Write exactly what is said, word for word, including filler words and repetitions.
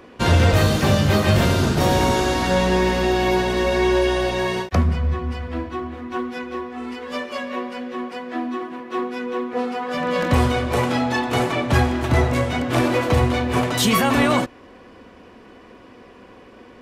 刻むよ。